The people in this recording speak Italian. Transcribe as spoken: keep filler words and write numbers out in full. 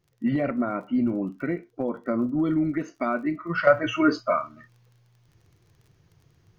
Gli armati, inoltre, portano due lunghe spade incrociate sulle spalle.